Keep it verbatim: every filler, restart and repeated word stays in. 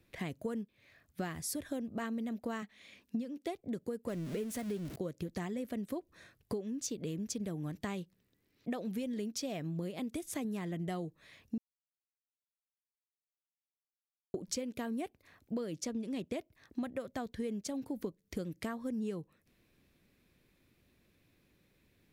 hải quân. Và suốt hơn ba mươi năm qua, những Tết được quây quần bên gia đình của thiếu tá Lê Văn Phúc cũng chỉ đếm trên đầu ngón tay. Động viên lính trẻ mới ăn Tết xa nhà lần đầu trên cao nhất, bởi trong những ngày Tết, mật độ tàu thuyền trong khu vực thường cao hơn nhiều